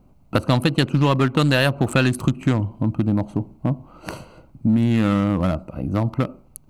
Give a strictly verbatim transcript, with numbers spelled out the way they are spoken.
Parce qu'en fait, il y a toujours Ableton derrière pour faire les structures, un peu des morceaux. Hein. Mais euh, voilà, par exemple,